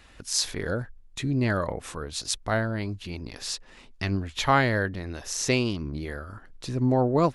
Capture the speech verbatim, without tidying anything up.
a sphere too narrow for his aspiring genius, and retired in the same year to the more wealthy